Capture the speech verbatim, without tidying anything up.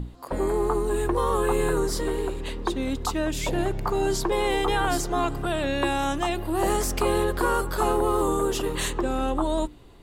Kuj moje łzy, życie szybko zmienia smak wylany, łez kilka kałuży dało